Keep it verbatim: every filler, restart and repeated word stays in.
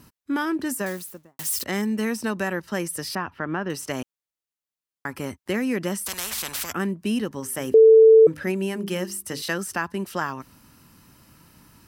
Mom deserves the best, and there's no better place to shop for Mother's Day. Market. They're your destination for unbeatable savings, from premium gifts to show-stopping flowers.